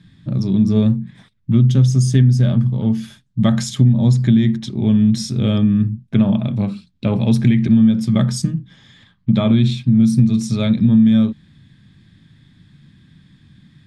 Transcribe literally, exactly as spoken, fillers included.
Also unser Wirtschaftssystem ist ja einfach auf Wachstum ausgelegt und ähm, genau, einfach darauf ausgelegt, immer mehr zu wachsen. Und dadurch müssen sozusagen immer mehr